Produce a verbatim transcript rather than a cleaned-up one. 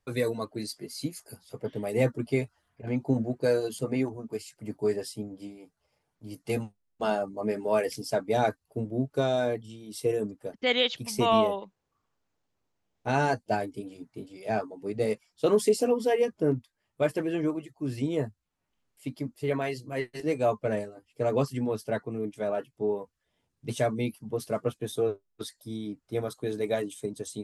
ver alguma coisa específica, só para ter uma ideia, porque para mim cumbuca eu sou meio ruim com esse tipo de coisa assim de, de ter uma, uma memória assim, sabe? Ah, cumbuca de cerâmica. Seria O que que tipo seria? bol. Ah, tá, entendi, entendi. Ah, uma boa ideia. Só não sei se ela usaria tanto. Eu acho que talvez um jogo de cozinha fique, seja mais, mais legal para ela. Acho que ela gosta de mostrar quando a gente vai lá, tipo, deixar meio que mostrar para as pessoas que tem umas coisas legais diferentes assim.